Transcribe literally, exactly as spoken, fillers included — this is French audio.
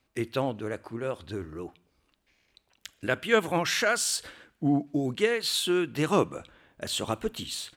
étant de la couleur de l'eau. La pieuvre en chasse ou au guet se dérobe, elle se rapetisse,